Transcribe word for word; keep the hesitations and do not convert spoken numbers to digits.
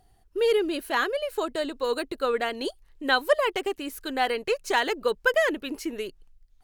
మీరు మీ ఫ్యామిలీ ఫోటోలు పోగొట్టుకోవడాన్ని నవ్వులాటగా తీసుకున్నారంటే చాలా గొప్పగా అనిపించింది.